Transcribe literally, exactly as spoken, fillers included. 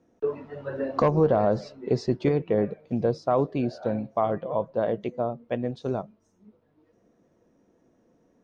Kouvaras is situated in the south-eastern part of the Attica Peninsula.